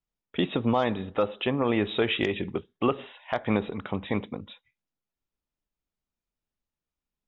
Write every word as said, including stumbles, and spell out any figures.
Peace of mind is thus generally associated with bliss, happiness, and contentment.